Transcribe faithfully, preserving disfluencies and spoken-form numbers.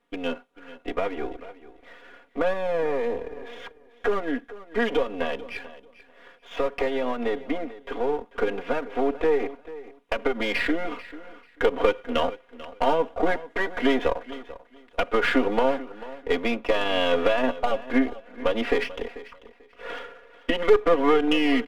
une, des babioles. Mais quand plus de neige, ça qu'il y en est bien trop qu'un vin voté un peu bien sûr que Breton, en quoi plus que les autres. Un peu sûrement, et bien qu'un vin a pu manifester. Il veut parvenir